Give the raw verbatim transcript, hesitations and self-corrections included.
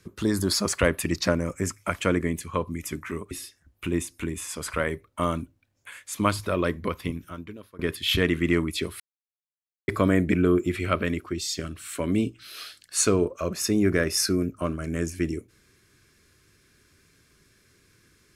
Please do subscribe to the channel. It's actually going to help me to grow. Please, please, please subscribe and smash that like button, and do not forget to share the video with your friends. Comment below if you have any question for me. So I'll see you guys soon on my next video.